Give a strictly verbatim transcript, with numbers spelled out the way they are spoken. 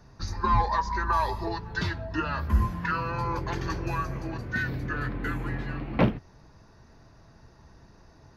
Now asking out who did that. Girl, I'm the one who did that every year.